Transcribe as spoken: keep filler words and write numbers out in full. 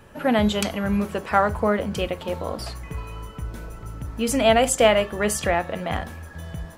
print engine and remove the power cord and data cables. Use an anti-static wrist strap and mat.